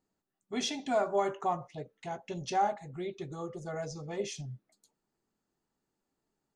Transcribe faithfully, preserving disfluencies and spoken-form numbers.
Wishing to avoid conflict, Captain Jack agreed to go to the reservation.